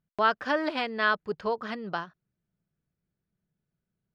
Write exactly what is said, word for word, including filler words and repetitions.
ꯋꯥꯈꯜ ꯍꯦꯟꯅ ꯄꯨꯊꯣꯛꯍꯟꯕ꯫